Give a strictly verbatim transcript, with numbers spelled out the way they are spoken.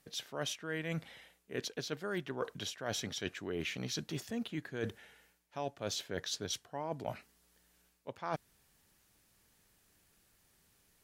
It's frustrating. It's, it's a very di- distressing situation. He said, do you think you could help us fix this problem? Well, Pastor,